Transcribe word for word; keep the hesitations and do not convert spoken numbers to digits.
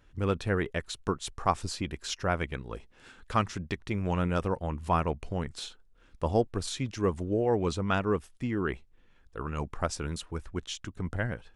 Military experts prophesied extravagantly, contradicting one another on vital points. The whole procedure of war was a matter of theory. There were no precedents with which to compare it.